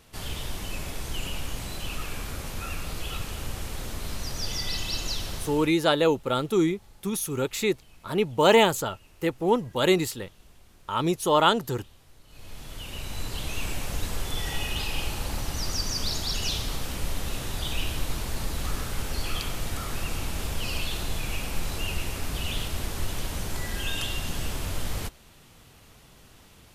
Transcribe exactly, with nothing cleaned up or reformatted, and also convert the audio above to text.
चोरी जाल्या उपरांतूय तूं सुरक्षीत आनी बरें आसा तें पळोवन बरें दिसलें. आमी चोरांक धर